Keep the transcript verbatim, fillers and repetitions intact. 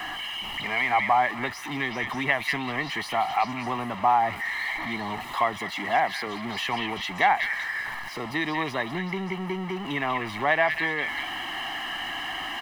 You know what I mean? I'll buy, let's, you know, like we have similar interests. I, I'm willing to buy, you know, cards that you have. So, you know, show me what you got. So, dude, it was like ding, ding, ding, ding, ding. You know, it was right after